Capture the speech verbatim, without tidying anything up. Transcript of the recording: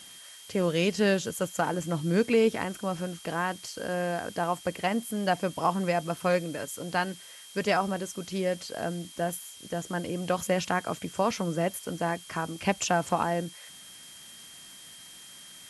Theoretisch ist das zwar alles noch möglich, eins Komma fünf Grad äh, darauf begrenzen, dafür brauchen wir aber Folgendes. Und dann wird ja auch mal diskutiert, ähm, dass, dass man eben doch sehr stark auf die Forschung setzt und sagt, Carbon Capture vor allem